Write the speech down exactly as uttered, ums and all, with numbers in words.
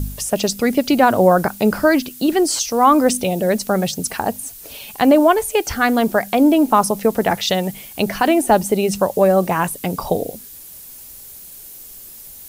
such as three fifty dot org, encouraged even stronger standards for emissions cuts, and they want to see a timeline for ending fossil fuel production and cutting subsidies for oil, gas, and coal.